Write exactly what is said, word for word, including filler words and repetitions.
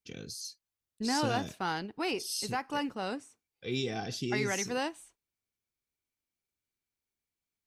Just no, so, that's fun. Wait, so, is that Glenn Close? Yeah, she. Are is. you ready for this?